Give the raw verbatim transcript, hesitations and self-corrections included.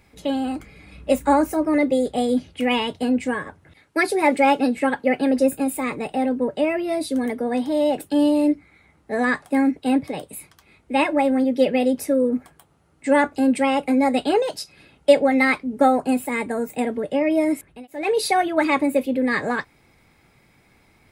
And it's also going to be a drag and drop. Once you have drag and drop your images inside the editable areas, you want to go ahead and lock them in place. That way, when you get ready to drop and drag another image, it will not go inside those editable areas. And so let me show you what happens if you do not lock.